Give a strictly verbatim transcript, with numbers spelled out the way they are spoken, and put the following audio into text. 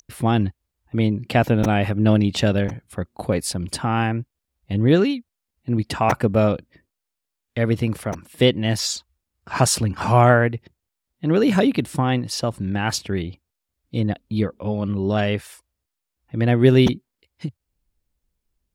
fun. I mean, Catherine and I have known each other for quite some time, and really, and we talk about everything from fitness, hustling hard, and really how you could find self-mastery in your own life. I mean, I really,